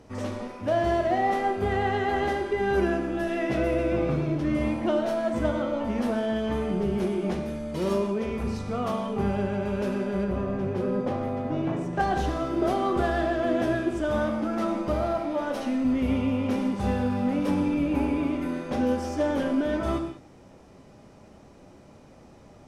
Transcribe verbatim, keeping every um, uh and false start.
That ended beautifully because of you and me growing stronger. These special moments are proof of what you mean to me. The sentimental